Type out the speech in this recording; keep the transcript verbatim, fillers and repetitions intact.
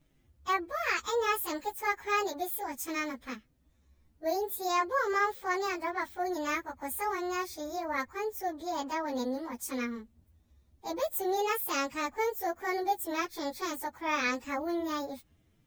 Ebo a enya asem ketwa kra ne besi ochona no pa. We nti ebo manfo ne adrobafo nyina akokose wonya hweye wa kwanto bi eda wonanim ochona ho. Ebetumi na sanka kwanto kro no betumi atwentwen so kra anka wonya